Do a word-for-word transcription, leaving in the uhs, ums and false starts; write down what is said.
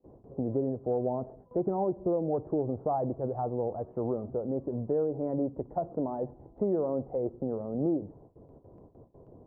and you're getting the four wants, they can always throw more tools inside because it has a little extra room. So it makes it very handy to customize to your own taste and your own needs.